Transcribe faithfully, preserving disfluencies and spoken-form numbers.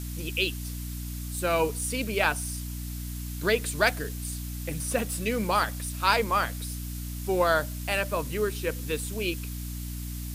the eight. So C B S breaks records and sets new marks, high marks, for N F L viewership this week.